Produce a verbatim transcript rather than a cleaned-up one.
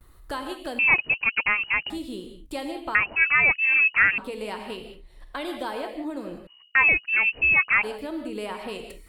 काही कथाही त्याने पाठ केले आहे आणि गायक म्हणून कार्यक्रम दिले आहेत.